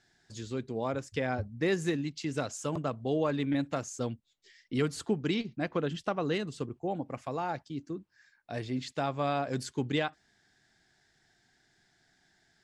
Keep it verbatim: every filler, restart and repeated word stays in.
dezoito horas, que é a deselitização da boa alimentação. E eu descobri, né, quando a gente estava lendo sobre coma, para falar aqui e tudo, a gente estava, eu descobri a